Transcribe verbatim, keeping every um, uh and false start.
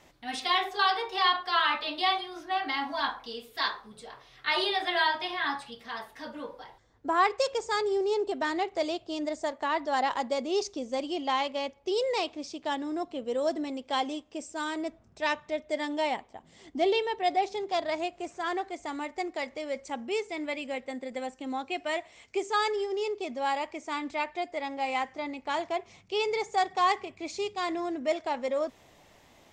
नमस्कार, स्वागत है आपका आर्ट इंडिया न्यूज में। मैं हूं आपके साथ पूजा। आइए नजर डालते हैं आज की खास खबरों पर। भारतीय किसान यूनियन के बैनर तले केंद्र सरकार द्वारा अध्यादेश के जरिए लाए गए तीन नए कृषि कानूनों के विरोध में निकाली किसान ट्रैक्टर तिरंगा यात्रा। दिल्ली में प्रदर्शन कर रहे किसानों के समर्थन करते हुए छब्बीस जनवरी गणतंत्र दिवस के मौके पर किसान यूनियन के द्वारा किसान ट्रैक्टर तिरंगा यात्रा निकालकर केंद्र सरकार के कृषि कानून बिल का विरोध